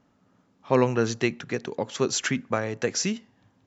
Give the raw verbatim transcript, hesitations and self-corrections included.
how long does it take to get to Oxford Street by taxi